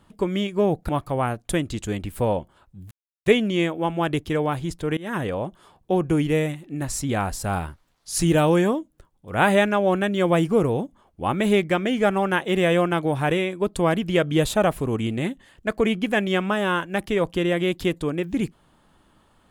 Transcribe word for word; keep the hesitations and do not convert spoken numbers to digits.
ikumi gũka mwaka wa twenty twenty-four. Thĩinĩ wa mwandĩkĩre wa history yayo, ũndũire na siasa. Cira ũyũ ũraheana wonanio wa igũrũ wa mĩhĩnga mĩiganona ĩrĩa yonagwo harĩ gũtwarithia biacara bũrũri-inĩ na kũringithania maya na kĩyo kĩrĩa gĩkĩtwo nĩ thirikari